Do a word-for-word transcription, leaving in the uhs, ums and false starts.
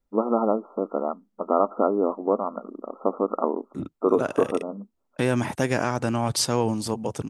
والله الواحد عايز يسافر يا عم، ما تعرفش أي أخبار عن السفر أو طرق لا، السفر يعني؟ هي محتاجة قعدة نقعد سوا ونظبط